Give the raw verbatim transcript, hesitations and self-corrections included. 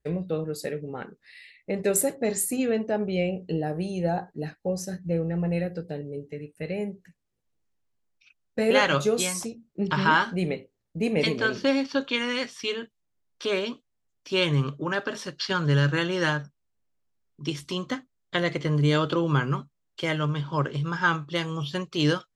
hacemos todos los seres humanos. Entonces perciben también la vida, las cosas de una manera totalmente diferente. Pero Claro, yo y en- sí, ujú, ajá. dime, dime, dime, dime. Entonces eso quiere decir que tienen una percepción de la realidad distinta a la que tendría otro humano, que a lo mejor es más amplia en un sentido